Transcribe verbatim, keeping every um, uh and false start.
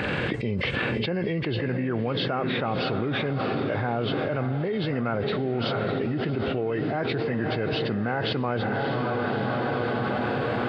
Incorporated. Tenant Incorporated is going to be your one-stop shop solution that has an amazing amount of tools that you can deploy at your fingertips to maximize